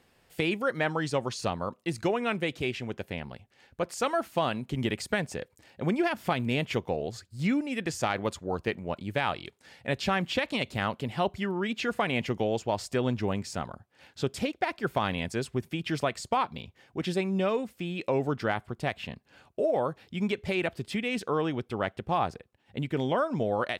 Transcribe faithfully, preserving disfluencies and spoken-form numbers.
Favorite memories over summer is going on vacation with the family. But summer fun can get expensive. And when you have financial goals, you need to decide what's worth it and what you value. And a Chime checking account can help you reach your financial goals while still enjoying summer. So take back your finances with features like SpotMe, which is a no-fee overdraft protection. Or you can get paid up to two days early with direct deposit. And you can learn more at